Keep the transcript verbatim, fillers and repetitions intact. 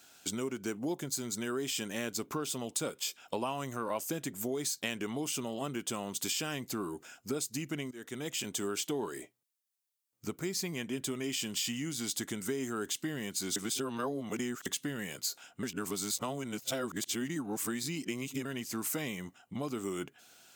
It's noted that Wilkinson's narration adds a personal touch, allowing her authentic voice and emotional undertones to shine through, thus deepening their connection to her story. The pacing and intonation she uses to convey her experiences is her experience. Mister was now in the journey through fame, motherhood,